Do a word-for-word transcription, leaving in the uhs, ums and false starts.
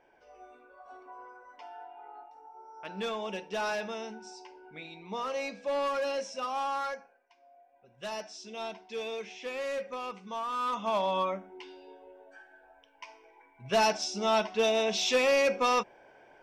I know that diamonds mean money for this art, but that's not the shape of my heart. That's not the shape of